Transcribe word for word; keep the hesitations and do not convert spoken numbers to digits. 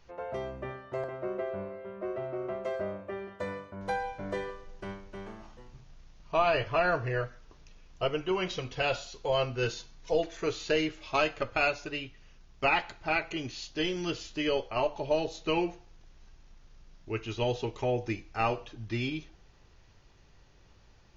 Hi, Hiram here. I've been doing some tests on this ultra safe high capacity backpacking stainless steel alcohol stove, which is also called the Out D.